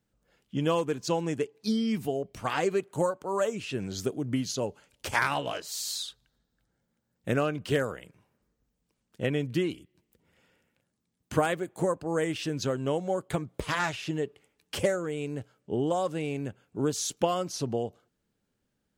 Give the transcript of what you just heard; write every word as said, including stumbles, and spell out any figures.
You know that it's only the evil private corporations that would be so callous and uncaring. And indeed, private corporations are no more compassionate, caring, loving, responsible